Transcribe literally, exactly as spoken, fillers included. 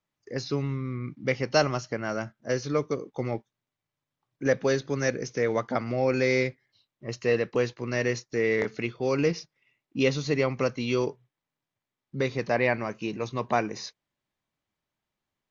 es un vegetal más que nada. Es lo que, como le puedes poner este guacamole, este, le puedes poner este frijoles, y eso sería un platillo vegetariano aquí, los nopales.